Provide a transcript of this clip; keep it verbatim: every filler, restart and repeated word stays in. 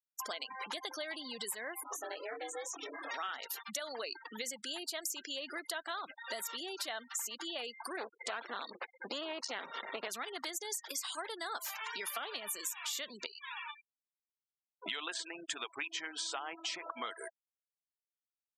Planning. Get the clarity you deserve so that your business can thrive. Don't wait. Visit B H M C P A group dot com. That's B H M C P A group dot com. B H M, because running a business is hard enough. Your finances shouldn't be. You're listening to The Preacher's Side Chick Murdered.